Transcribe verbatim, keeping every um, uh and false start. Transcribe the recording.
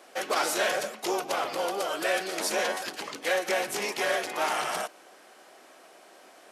pàṣẹ kó bà mọ́ wọn lẹ́nu iṣẹ́ gẹ́gẹ́ tí kẹ́ bá.